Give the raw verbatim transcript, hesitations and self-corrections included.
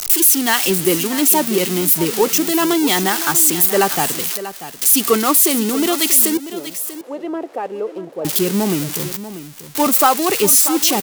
La oficina es de lunes a viernes de ocho de la mañana a seis de la tarde. Si conoce el número de extensión, puede marcarlo en cualquier momento. Por favor, escuche